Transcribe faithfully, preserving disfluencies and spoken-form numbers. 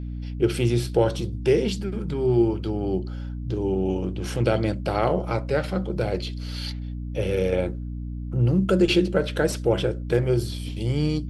Eu fiz esporte desde do, do, do, do, do fundamental até a faculdade. É, nunca deixei de praticar esporte até meus vinte